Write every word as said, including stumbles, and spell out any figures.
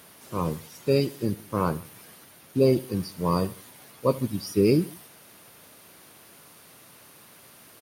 Fine, stay and fry, play and swine, what did you say?